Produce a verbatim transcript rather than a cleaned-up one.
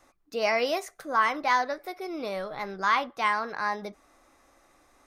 Darius climbed out of the canoe and lied down on the